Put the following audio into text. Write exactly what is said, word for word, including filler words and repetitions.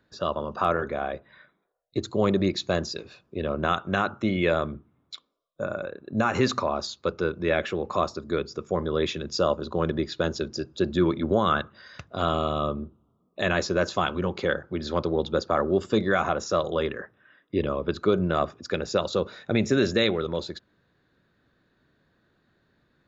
myself, I'm a powder guy. It's going to be expensive, you know, not not the um, uh, not his costs, but the the actual cost of goods. The formulation itself is going to be expensive to to do what you want. Um, and I said, that's fine. We don't care. We just want the world's best powder. We'll figure out how to sell it later. You know, if it's good enough, it's going to sell. So, I mean, to this day, we're the most expensive